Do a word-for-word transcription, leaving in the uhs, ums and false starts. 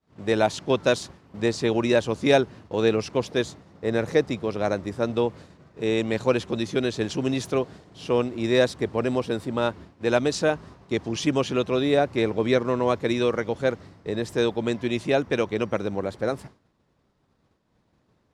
de las cuotas de seguridad social o de los costes energéticos, garantizando en mejores condiciones el suministro, son ideas que ponemos encima de la mesa, que pusimos el otro día, que el Gobierno no ha querido recoger en este documento inicial, pero que no perdemos la esperanza.